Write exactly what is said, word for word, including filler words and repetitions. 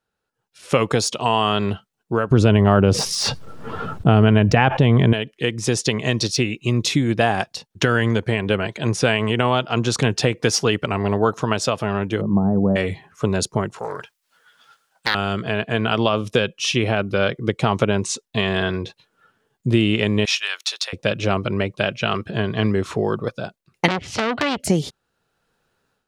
focused on representing artists um, and adapting an existing entity into that during the pandemic and saying, you know what, I'm just going to take this leap and I'm going to work for myself and I'm going to do it my way from this point forward. Um, and, and I love that she had the the confidence and the initiative to take that jump and make that jump and, and move forward with that. And it's so great to hear